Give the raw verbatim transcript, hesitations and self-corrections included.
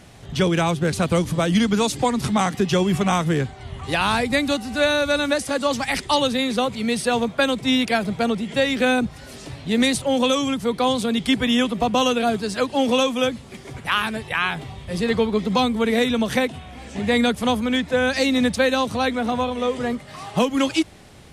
Joey Ravensberg staat er ook voorbij. Jullie hebben het wel spannend gemaakt, Joey, vandaag weer. Ja, ik denk dat het uh, wel een wedstrijd was waar echt alles in zat. Je mist zelf een penalty, je krijgt een penalty tegen. Je mist ongelooflijk veel kansen. En die keeper die hield een paar ballen eruit. Dat is ook ongelooflijk. Ja, en, ja, en zit ik op, op de bank, word ik helemaal gek. Ik denk dat ik vanaf minuut uh, één in de tweede helft gelijk ben gaan warmlopen. Denk, hoop ik nog iets...